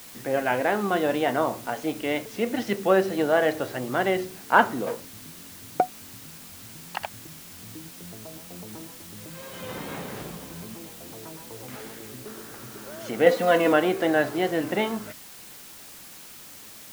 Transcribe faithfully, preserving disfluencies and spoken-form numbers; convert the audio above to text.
pero la gran mayoría no, así que siempre si puedes ayudar a estos animales, hazlo. Si ves un animalito en las vías del tren,